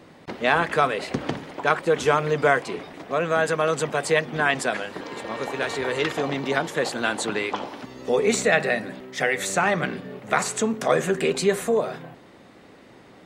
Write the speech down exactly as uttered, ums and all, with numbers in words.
Ja, komm ich. Doktor John Liberty. Wollen wir also mal unseren Patienten einsammeln? Ich brauche vielleicht Ihre Hilfe, um ihm die Handfesseln anzulegen. Wo ist er denn? Sheriff Simon, was zum Teufel geht hier vor?